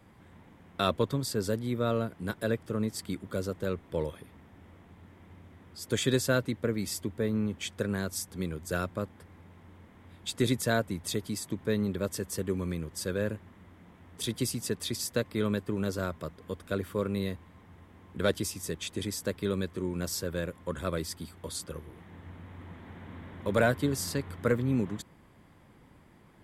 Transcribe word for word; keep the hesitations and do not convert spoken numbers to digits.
A potom se zadíval na elektronický ukazatel polohy. sto šedesátý první stupeň čtrnáct minut západ, čtyřicátý třetí stupeň dvacet sedm minut sever, tři tisíce tři sta kilometrů na západ od Kalifornie, dva tisíce čtyři sta kilometrů na sever od Havajských ostrovů. Obrátil se k prvnímu důsledku